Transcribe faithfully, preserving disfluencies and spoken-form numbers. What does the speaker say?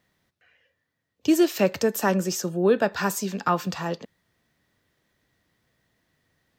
Diese Effekte zeigen sich sowohl bei passiven Aufenthalten